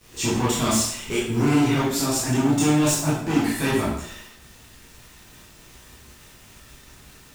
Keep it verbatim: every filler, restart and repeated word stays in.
Your podcast, it really helps us and it will do us a big favour.